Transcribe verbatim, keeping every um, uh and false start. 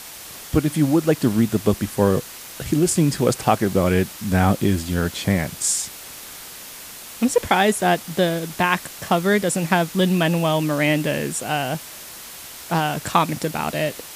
But if you would like to read the book before listening to us talk about it, now is your chance. I'm surprised that the back cover doesn't have Lin-Manuel Miranda's uh, uh, comment about it.